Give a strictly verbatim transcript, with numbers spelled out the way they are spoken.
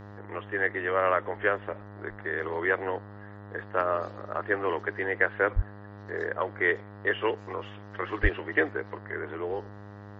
nos tiene que llevar a la confianza de que el gobierno está haciendo lo que tiene que hacer, eh, aunque eso nos resulte insuficiente, porque desde luego